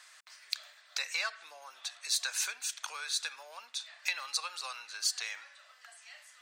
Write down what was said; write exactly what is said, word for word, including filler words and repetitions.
Der Erdmond ist der fünftgrößte Mond in unserem Sonnensystem.